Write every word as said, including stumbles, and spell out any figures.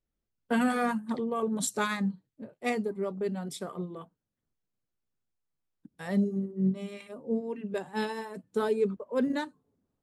آه الله المستعان. قادر ربنا إن شاء الله. نقول بقى طيب قلنا